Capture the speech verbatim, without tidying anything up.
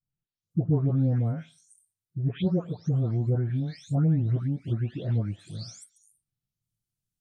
Upozorňujeme, že příklad obsahuje vulgarismy a není vhodný pro děti a mladistvé.